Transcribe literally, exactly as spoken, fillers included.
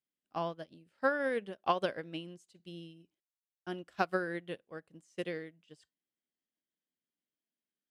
all that you've heard, all that remains to be uncovered or considered, just